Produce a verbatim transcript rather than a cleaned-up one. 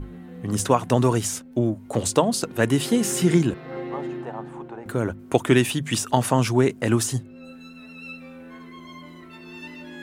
Une histoire d'Andoris, où Constance va défier Cyril du terrain de foot de l'école pour que les filles puissent enfin jouer elles aussi.